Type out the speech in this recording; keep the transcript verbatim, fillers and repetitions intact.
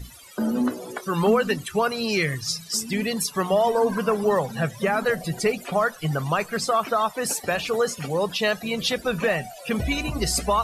For more than twenty years, students from all over the world have gathered to take part in the Microsoft Office Specialist World Championship event, competing to spot